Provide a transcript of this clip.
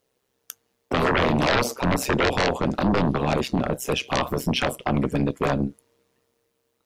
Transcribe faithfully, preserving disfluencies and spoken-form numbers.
Darüber hinaus kann es jedoch auch in anderen Bereichen als der Sprachwissenschaft angewendet werden.